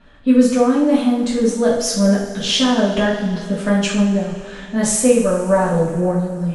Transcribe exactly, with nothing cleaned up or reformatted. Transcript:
He was drawing the hand to his lips when a shadow darkened the French window, and a saber rattled warningly.